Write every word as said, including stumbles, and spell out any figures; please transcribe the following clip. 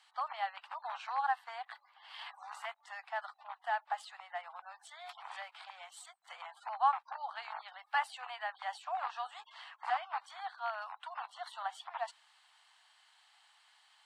mais avec nous. Bonjour Lafayette. Vous êtes cadre comptable passionné d'aéronautique. Vous avez créé un site et un forum pour réunir les passionnés d'aviation. Et aujourd'hui, vous allez nous dire, euh, tout nous dire sur la simulation.